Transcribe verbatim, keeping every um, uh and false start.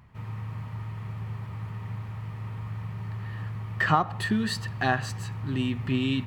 Captust est libido.